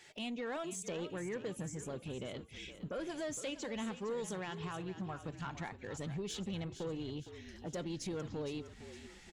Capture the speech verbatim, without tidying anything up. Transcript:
and your own state where your business is located. Both of those states are going to have rules around how you can work with contractors and who should be an employee, a W two employee.